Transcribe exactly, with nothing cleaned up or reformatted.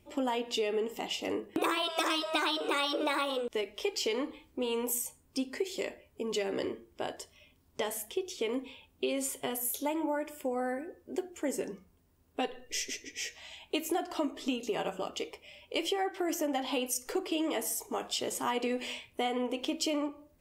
polite German fashion. Nein, nein, nein, nein, nein. The kitchen means die Küche in German, but das Kittchen is a slang word for the prison. But shh, shh, shh, it's not completely out of logic. If you're a person that hates cooking as much as I do, then the kitchen